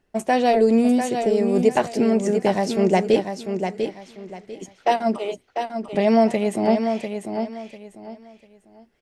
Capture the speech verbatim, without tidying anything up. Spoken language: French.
Un stage à l'ONU, c'était au département des opérations de la paix. C'était super intéressant, vraiment intéressant.